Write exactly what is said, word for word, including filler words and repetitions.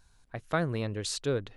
I finally understood.